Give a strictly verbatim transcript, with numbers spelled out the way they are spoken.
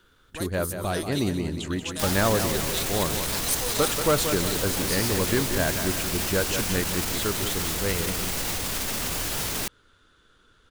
to have by any means reached finality of its form. Such questions as the angle of impact which the jet should make with the surface of the vane,